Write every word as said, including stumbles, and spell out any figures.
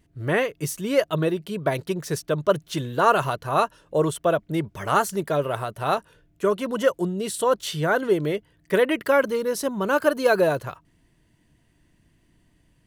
मैं इसलिए अमेरिकी बैंकिंग सिस्टम पर चिल्ला रहा था और उस पर अपनी भड़ास निकाल रहा था क्योंकि मुझे उन्नीस सौ छियानवे में क्रेडिट कार्ड देने से मना कर दिया गया था।